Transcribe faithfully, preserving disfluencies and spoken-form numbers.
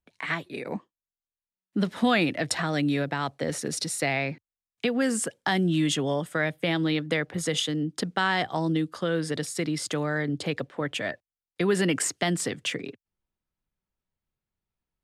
at you. The point of telling you about this is to say, it was unusual for a family of their position to buy all new clothes at a city store and take a portrait. It was an expensive treat.